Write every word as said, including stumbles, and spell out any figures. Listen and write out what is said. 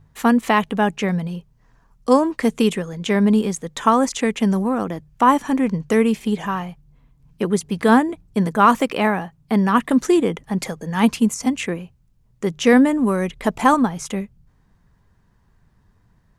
Fun fact about Germany. Ulm Cathedral in Germany is the tallest church in the world at five hundred thirty feet high. It was begun in the Gothic era and not completed until the nineteenth century. The German word Kapellmeister